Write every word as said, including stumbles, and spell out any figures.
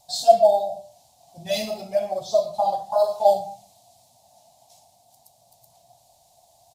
symbol, the name of the mineral or subatomic particle,